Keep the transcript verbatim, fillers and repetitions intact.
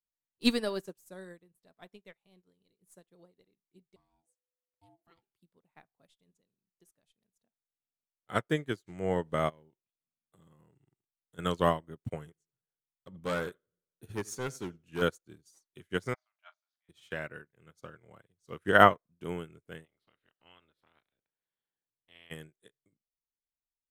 even though it's absurd and stuff, I think they're handling it in such a way that it, it does invite people to have questions and discussion and stuff. I think it's more about, um, and those are all good points, but his sense of justice, if your sense of justice is shattered in a certain way, so if you're out doing the things, so if you're on the side, and it,